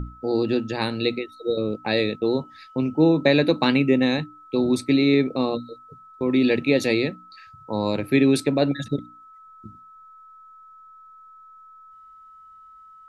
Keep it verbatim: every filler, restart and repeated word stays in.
वो जो धान लेके सब आए तो उनको पहले तो पानी देना है। तो उसके लिए अ, थोड़ी लड़कियां चाहिए। और फिर उसके बाद मैं सोच।